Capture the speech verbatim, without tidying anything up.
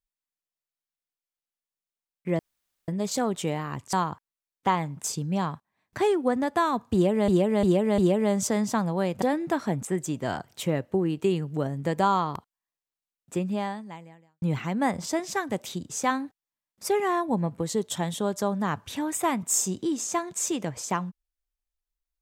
人人的嗅觉啊，但奇妙，可以闻得到别人别人别人别人身上的味道，真的很自己的，却不一定闻得到。今天来聊聊女孩们身上的体香。虽然我们不是传说中那飘散奇异香气的香，